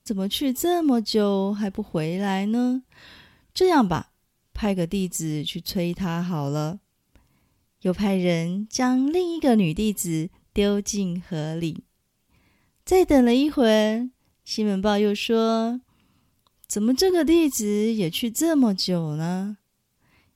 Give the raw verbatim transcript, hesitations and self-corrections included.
怎么去这么久还不回来呢？这样吧，派个弟子去催他好了。又派人将另一个女弟子丢进河里。再等了一会儿，西门豹又说，怎么这个弟子也去这么久呢？